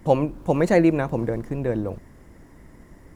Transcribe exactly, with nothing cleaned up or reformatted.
ผมผมไม่ใช้ลิฟต์นะผมเดินขึ้นเดินลง